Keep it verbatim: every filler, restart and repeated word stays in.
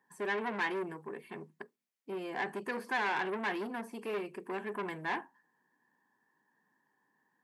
hacer algo marino, por ejemplo. Eh, ¿a ti te gusta algo marino así que, que puedas recomendar?